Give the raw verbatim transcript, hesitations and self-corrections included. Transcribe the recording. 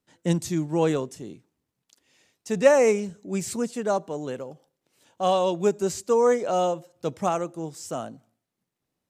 into royalty. Today, we switch it up a little uh, with the story of the prodigal son.